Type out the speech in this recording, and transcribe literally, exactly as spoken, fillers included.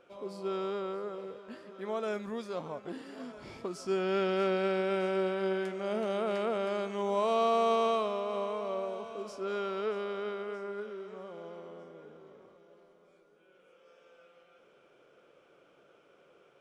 حسین این مال امروزه ها. حسین و حسین